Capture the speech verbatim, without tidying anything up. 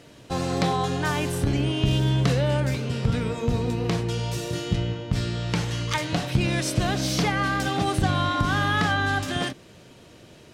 Long nights lingering gloom and pierce the shadows of the